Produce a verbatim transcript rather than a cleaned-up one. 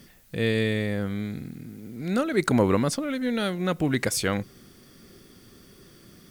Eh, no le vi como broma, solo le vi una, una publicación.